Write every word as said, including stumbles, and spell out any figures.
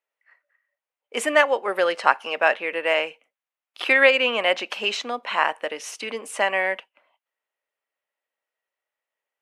Isn't that what we're really talking about here today? Curating an educational path that is student-centered